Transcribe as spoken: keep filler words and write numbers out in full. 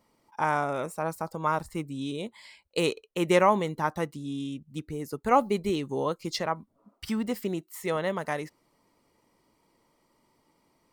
uh, sarà stato martedì e, ed ero aumentata di, di peso, però vedevo che c'era più definizione magari